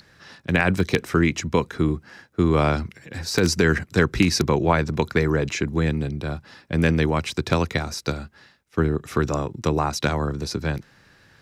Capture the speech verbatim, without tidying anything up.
an advocate for each book who who uh, says their their piece about why the book they read should win, and uh, and then they watch the telecast uh, for for the the last hour of this event.